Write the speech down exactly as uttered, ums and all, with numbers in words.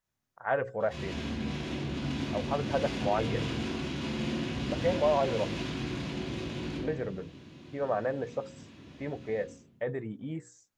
عارف هو رايح فين، او حاطط هدف معين، مكان ما هو عايز يروح. ميجربل فيما معناه ان الشخص في مقياس قادر يقيس